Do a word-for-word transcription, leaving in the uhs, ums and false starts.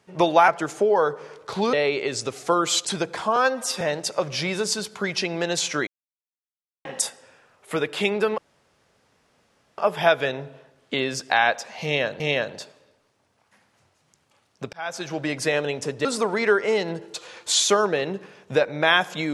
The chapter four clue today is the first to the content of Jesus' preaching ministry. For the kingdom of heaven is at hand. The passage we'll be examining today is the reader in sermon that Matthew